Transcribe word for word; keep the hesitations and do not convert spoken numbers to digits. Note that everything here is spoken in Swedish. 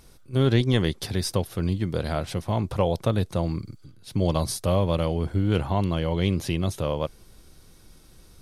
Nu ringer vi Kristoffer Nyberg här så får han prata lite om Smålandsstövare och hur han har jagat in sina stövare.